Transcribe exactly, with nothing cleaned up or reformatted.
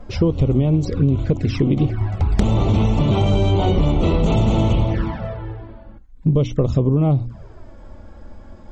شو ترمنځ نښتې شوې دي. بشپړ خبرونه